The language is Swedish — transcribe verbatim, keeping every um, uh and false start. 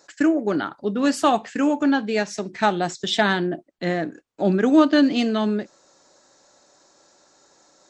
sakfrågorna. Och då är sakfrågorna det som kallas för kärnområden eh, inom